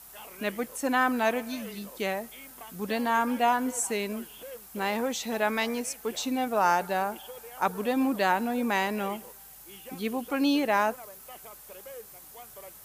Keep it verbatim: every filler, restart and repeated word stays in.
Neboť se nám narodí dítě, bude nám dán syn, na jehož rameni spočine vláda a bude mu dáno jméno Divuplný rád,